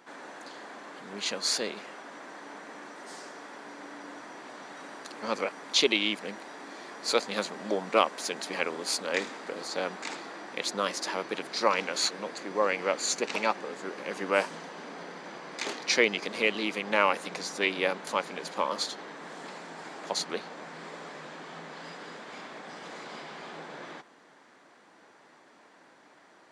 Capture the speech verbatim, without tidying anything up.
And we shall see. Rather a chilly evening. Certainly hasn't warmed up since we had all the snow, but um, it's nice to have a bit of dryness and not to be worrying about slipping up over, everywhere. The train you can hear leaving now, I think, is the um, five minutes past. Possibly.